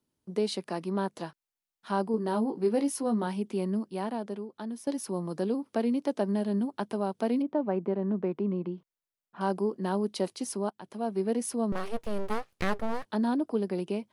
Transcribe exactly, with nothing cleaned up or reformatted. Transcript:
ಉದ್ದೇಶಕ್ಕಾಗಿ ಮಾತ್ರ. ಹಾಗೂ ನಾವು ವಿವರಿಸುವ ಮಾಹಿತಿಯನ್ನು ಯಾರಾದರೂ ಅನುಸರಿಸುವ ಮೊದಲು ಪರಿಣಿತ ತಜ್ಞರನ್ನು ಅಥವಾ ಪರಿಣಿತ ವೈದ್ಯರನ್ನು ಭೇಟಿ ನೀಡಿ. ಹಾಗೂ ನಾವು ಚರ್ಚಿಸುವ ಅಥವಾ ವಿವರಿಸುವ ಮಾಹಿತಿಯಿಂದ ಆಗುವ ಅನಾನುಕೂಲಗಳಿಗೆ